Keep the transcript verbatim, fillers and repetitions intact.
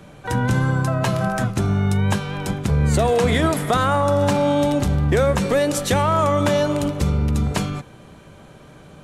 So you found your Prince Charming.